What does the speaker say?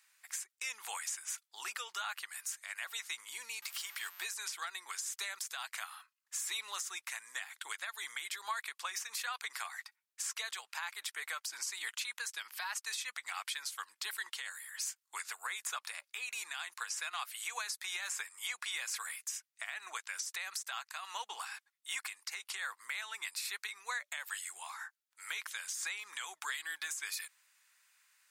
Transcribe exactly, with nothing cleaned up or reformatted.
Invoices, legal documents, and everything you need to keep your business running with Stamps dot com. Seamlessly connect with every major marketplace and shopping cart. Schedule package pickups and see your cheapest and fastest shipping options from different carriers, with rates up to eighty-nine percent off U S P S and U P S rates. And with the Stamps dot com mobile app, you can take care of mailing and shipping wherever you are. Make the same no-brainer decision.